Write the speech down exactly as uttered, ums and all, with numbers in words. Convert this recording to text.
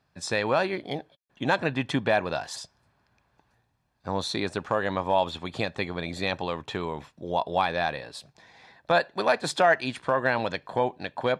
and say, well, you're, you're not going to do too bad with us. And we'll see as the program evolves if we can't think of an example or two of wh- why that is. But we like to start each program with a quote and a quip.